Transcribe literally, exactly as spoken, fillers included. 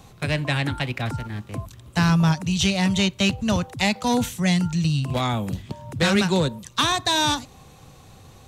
kagandahan ng kalikasan natin. Tama. D J M J, take note. Eco-friendly. Wow. Very Tama. Good. At uh,